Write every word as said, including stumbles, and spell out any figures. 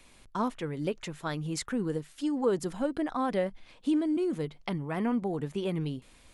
After electrifying his crew with a few words of hope and ardor, he maneuvered and ran on board of the enemy.